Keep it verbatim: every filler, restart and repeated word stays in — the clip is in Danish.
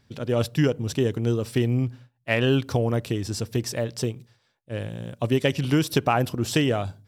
Og det er også dyrt måske at gå ned og finde alle corner cases og fikse alting. Uh, og vi har ikke rigtig lyst til bare at introducere